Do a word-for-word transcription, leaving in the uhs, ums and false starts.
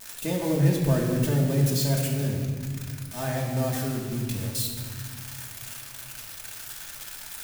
Campbell and his party returned late this afternoon. I have not heard details.